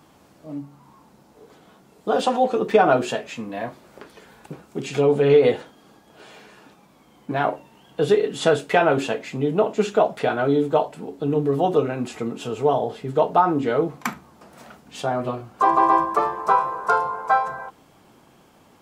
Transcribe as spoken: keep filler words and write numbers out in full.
Um, let's have a look at the piano section now, which is over here. Now, as it says piano section, you've not just got piano, you've got a number of other instruments as well. You've got banjo, sounds like,